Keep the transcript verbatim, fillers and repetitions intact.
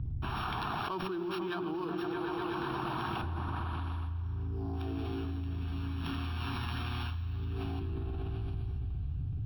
Hopefully we'll come down the woods.